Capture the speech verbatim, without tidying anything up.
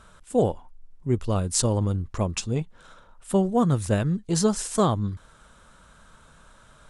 Four, replied Solomon promptly, for one of them is a thumb.